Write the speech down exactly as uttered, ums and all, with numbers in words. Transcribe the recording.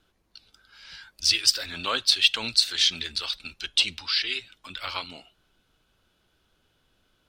Sie ist eine Neuzüchtung zwischen den Sorten Petit Bouschet und Aramon.